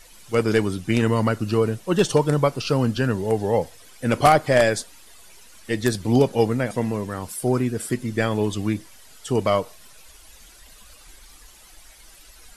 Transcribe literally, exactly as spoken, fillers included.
whether they was being around Michael Jordan or just talking about the show in general overall. And the podcast, it just blew up overnight from around forty to fifty downloads a week to about